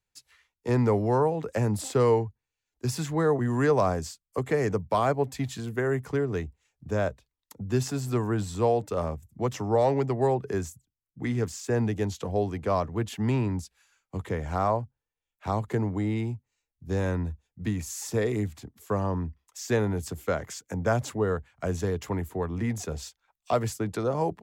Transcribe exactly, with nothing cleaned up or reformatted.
in the world. And so this is where we realize, okay, the Bible teaches very clearly that this is the result of what's wrong with the world is we have sinned against a holy God, which means, okay, how, how can we then be saved from sin and its effects? And that's where Isaiah twenty-four leads us, obviously, to the hope